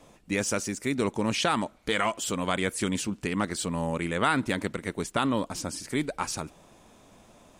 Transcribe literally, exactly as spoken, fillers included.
di Assassin's Creed lo conosciamo, però sono variazioni sul tema che sono rilevanti, anche perché quest'anno Assassin's Creed ha saltato